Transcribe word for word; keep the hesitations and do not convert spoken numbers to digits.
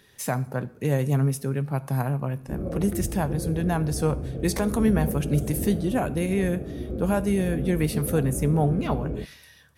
exempel eh, genom historien på att det här har varit en politisk tävling. Som du nämnde så Ryssland kom ju med först nittiofyra. Det är ju, då hade ju Eurovision funnits i många år.